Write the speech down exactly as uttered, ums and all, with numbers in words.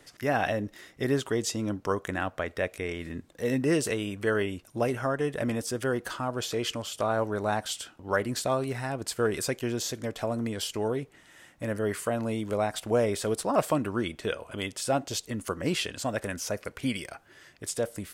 Yeah, and it is great seeing them broken out by decade. And it is a very lighthearted, I mean, it's a very conversational style, relaxed writing style you have. It's very, it's like you're just sitting there telling me a story in a very friendly, relaxed way. So it's a lot of fun to read, too. I mean, it's not just information. It's not like an encyclopedia. It's definitely